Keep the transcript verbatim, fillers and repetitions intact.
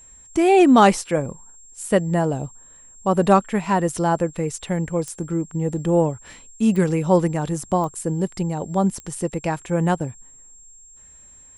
"Day, maestro," said Nello, while the doctor had his lathered face turned towards the group near the door, eagerly holding out his box and lifting out one specific after another.